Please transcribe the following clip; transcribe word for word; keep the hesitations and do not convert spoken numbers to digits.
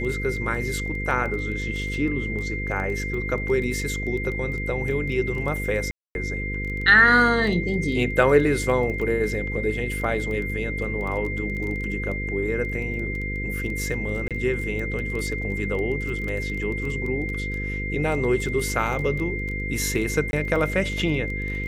músicas mais escutadas, os estilos musicais que o capoeirista escuta quando estão reunidos numa festa, por exemplo. Ah, entendi. Então eles vão, por exemplo, quando a gente faz um evento anual do grupo de capoeira, tem um fim de semana de evento onde você convida outros mestres de outros grupos e na noite do sábado e sexta tem aquela festinha.